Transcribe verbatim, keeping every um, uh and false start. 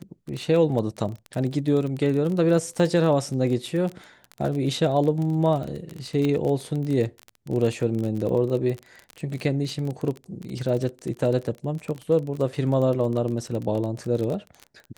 bir şey olmadı tam. Hani gidiyorum geliyorum da biraz stajyer havasında geçiyor. Hani bir işe alınma şeyi olsun diye uğraşıyorum ben de. Orada bir çünkü kendi işimi kurup ihracat, ithalat yapmam çok zor. Burada firmalarla onların mesela bağlantıları var.